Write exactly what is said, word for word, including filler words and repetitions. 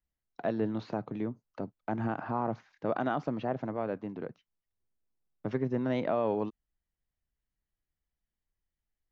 اقلل نص ساعه كل يوم. طب انا ه- هعرف؟ طب انا اصلا مش عارف انا بقعد قد ايه دلوقتي. ففكره ان انا ايه اه والله.